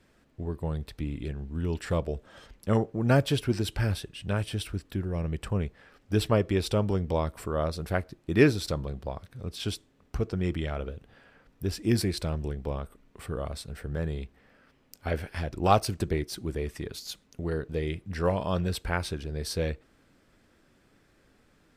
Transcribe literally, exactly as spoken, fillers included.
we're going to be in real trouble. And not just with this passage, not just with Deuteronomy twenty. This might be a stumbling block for us. In fact, it is a stumbling block. Let's just put the maybe out of it. This is a stumbling block for us and for many. I've had lots of debates with atheists where they draw on this passage and they say,